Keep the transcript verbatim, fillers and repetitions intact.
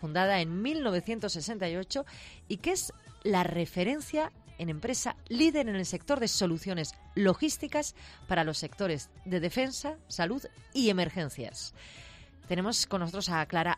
fundada en mil novecientos sesenta y ocho y que es la referencia en empresa líder en el sector de soluciones logísticas para los sectores de defensa, salud y emergencias. Tenemos con nosotros a Clara